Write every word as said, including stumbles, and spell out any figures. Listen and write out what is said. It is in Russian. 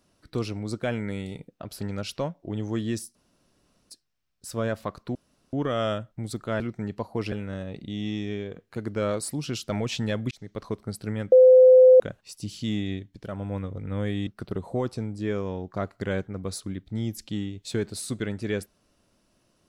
тоже музыкальный абсолютно ни на что. У него есть своя фактура, музыка абсолютно не похожая. И когда слушаешь, там очень необычный подход к инструменту. Стихи Петра Мамонова, но и который Хотин делал, как играет на басу Лепницкий. Все это супер интересно.